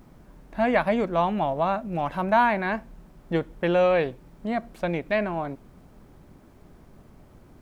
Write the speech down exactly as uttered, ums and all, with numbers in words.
ถ้าอยากให้หยุดร้องหมอว่าหมอทำได้นะหยุดไปเลยเงียบสนิทแน่นอน